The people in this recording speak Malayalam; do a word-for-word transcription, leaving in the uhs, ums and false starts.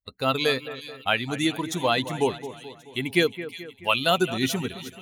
സർക്കാരിലെ അഴിമതിയെക്കുറിച്ച് വായിക്കുമ്പോൾ എനിക്ക് വല്ലാതെ ദേഷ്യം വരും.